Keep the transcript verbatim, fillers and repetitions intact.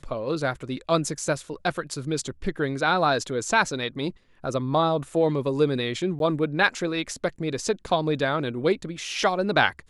suppose, after the unsuccessful efforts of Mister Pickering's allies to assassinate me, as a mild form of elimination, one would naturally expect me to sit calmly down and wait to be shot in the back.